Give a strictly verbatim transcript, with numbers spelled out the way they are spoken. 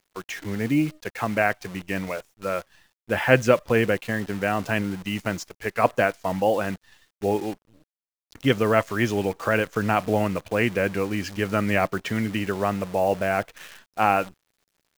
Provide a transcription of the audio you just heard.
opportunity to come back to begin with. The the heads up play by Carrington Valentine and the defense to pick up that fumble, and we'll give the referees a little credit for not blowing the play dead, to at least give them the opportunity to run the ball back. Uh,